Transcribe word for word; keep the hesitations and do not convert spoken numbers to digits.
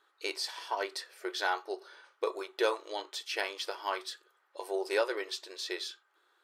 its height, for example, but we don't want to change the height of all the other instances.